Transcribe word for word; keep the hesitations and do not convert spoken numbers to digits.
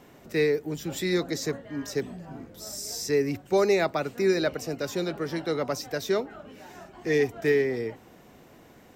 Este, un subsidio que se, se, se dispone a partir de la presentación del proyecto de capacitación. Este,